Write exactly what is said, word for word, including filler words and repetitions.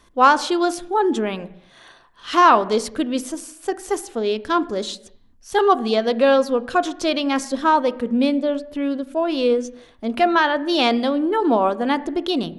While she was wondering how this could be su- successfully accomplished, some of the other girls were cogitating as to how they could meander through the four years and come out at the end knowing no more than at the beginning.